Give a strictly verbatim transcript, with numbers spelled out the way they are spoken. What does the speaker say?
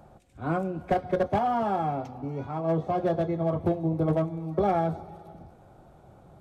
Angkat ke depan, dihalau saja tadi nomor punggung delapan belas.